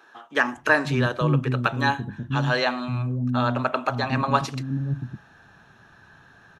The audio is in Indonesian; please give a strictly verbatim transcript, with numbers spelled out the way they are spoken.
yang tren sih, atau lebih tepatnya hal-hal yang uh, tempat-tempat yang emang wajib